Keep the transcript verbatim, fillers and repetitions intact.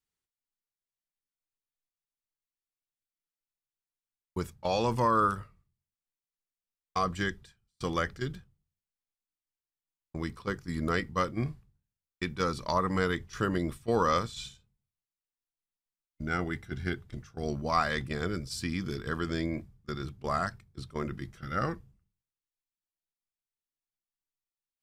with all of our object selected, when we click the Unite button, it does automatic trimming for us. Now we could hit Control Y again and see that everything that is black is going to be cut out.